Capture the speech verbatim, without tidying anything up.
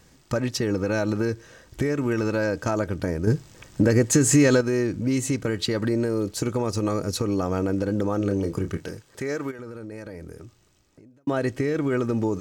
பரீட்சை எழுதுகிற அல்லது தேர்வு எழுதுகிற காலகட்டம் இது. இந்த ஹெச்எஸ்சி அல்லது பிசி பரீட்சை அப்படின்னு சுருக்கமாக சொன்ன சொல்லலாம் வேணாம், இந்த ரெண்டு மாநிலங்களையும் குறிப்பிட்டு தேர்வு எழுதுகிற நேரம் இது. இந்த மாதிரி தேர்வு எழுதும்போது